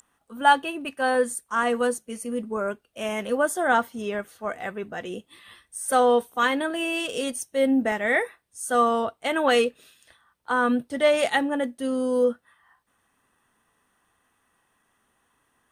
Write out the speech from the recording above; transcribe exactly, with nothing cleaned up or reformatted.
vlogging because I was busy with work and it was a rough year for everybody. So finally it's been better. So anyway, um today I'm gonna do